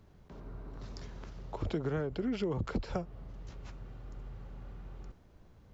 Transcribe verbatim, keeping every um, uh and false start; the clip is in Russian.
кот играет рыжего кота.